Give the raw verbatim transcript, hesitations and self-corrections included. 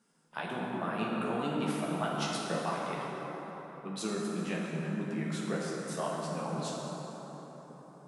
I don't mind going if a lunch is provided, observed the gentleman with the expressive saw his nose.